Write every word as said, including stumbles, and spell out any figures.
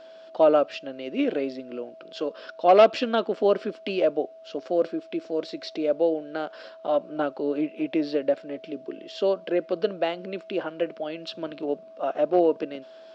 Call option అనేది రైజింగ్లో ఉంటుంది. So call option నాకు four fifty above, so four fifty four sixty above ఉన్న నాకు it is definitely bullish. So రేపొద్దున bank Nifty hundred points మనకి above open అయింది